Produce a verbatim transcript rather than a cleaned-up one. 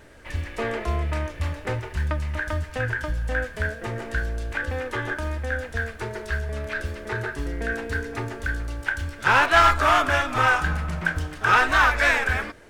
Ada come ma